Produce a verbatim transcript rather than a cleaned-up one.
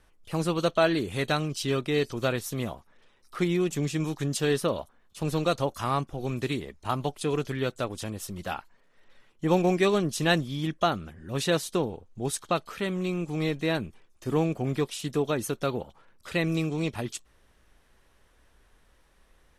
평소보다 빨리 해당 지역에 도달했으며 크이우 중심부 근처에서 총성과 더 강한 폭음들이 반복적으로 들렸다고 전했습니다. 이번 공격은 지난 이 일 밤 러시아 수도 모스크바 크렘린궁에 대한 드론 공격 시도가 있었다고 크렘린궁이 발표